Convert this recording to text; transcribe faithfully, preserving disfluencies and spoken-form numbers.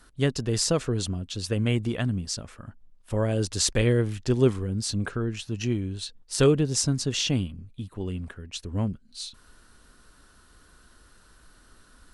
Yet did they suffer as much as they made the enemy suffer. For as despair of deliverance encouraged the Jews, so did a sense of shame equally encourage the Romans.